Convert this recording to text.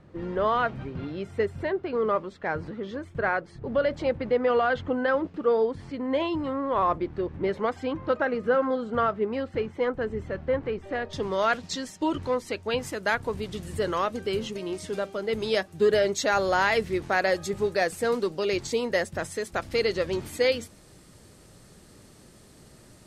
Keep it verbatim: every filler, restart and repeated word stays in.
nove e sessenta e um novos casos registrados, o boletim epidemiológico não trouxe nenhum óbito. Mesmo assim, totalizamos nove mil seiscentos e setenta e sete mortes por consequência da covid dezenove desde o início da pandemia. Durante a live para a divulgação do boletim desta sexta-feira, dia vinte e seis,